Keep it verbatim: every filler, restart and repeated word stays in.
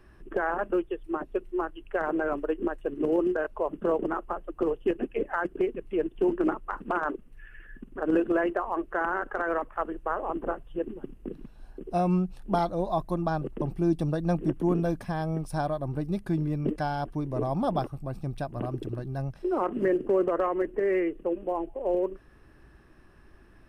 ការដូចជាសមាជិកសមាជិកានៅអាមេរិកមួយចំនួនដែលគ្រប់គ្រងគណៈបកសង្គ្រោះជាតិនេះគេអាចពាក្យទៅទានជូនគណៈបកបានតែលើកលែងដល់អង្គការក្រៅរដ្ឋាភិបាលអន្តរជាតិអឹមបាទអូអរគុណបានបំភ្លឺចំណុចហ្នឹងពីព្រោះនៅខាងសហរដ្ឋអាមេរិកនេះគឺមានការព្រួយបារម្ភបាទបាទខ្ញុំចាប់អារម្មណ៍ចំណុចហ្នឹងអត់មានព្រួយបារម្ភទេសូមបងប្អូន